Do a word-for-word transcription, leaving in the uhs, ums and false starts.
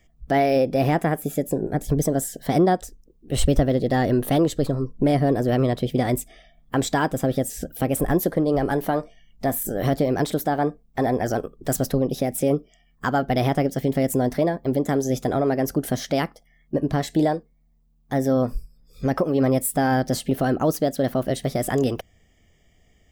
Bei der Hertha hat sich jetzt hat sich ein bisschen was verändert. Später werdet ihr da im Fangespräch noch mehr hören. Also wir haben hier natürlich wieder eins am Start. Das habe ich jetzt vergessen anzukündigen am Anfang. Das hört ihr im Anschluss daran, an, an, also an das, was Tobi und ich hier erzählen. Aber bei der Hertha gibt es auf jeden Fall jetzt einen neuen Trainer. Im Winter haben sie sich dann auch nochmal ganz gut verstärkt mit ein paar Spielern. Also mal gucken, wie man jetzt da das Spiel vor allem auswärts, wo der VfL schwächer ist, angehen kann.